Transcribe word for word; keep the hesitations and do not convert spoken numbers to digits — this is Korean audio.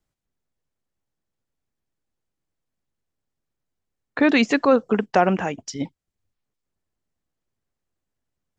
그래도 있을 거 그래도 나름 다 있지.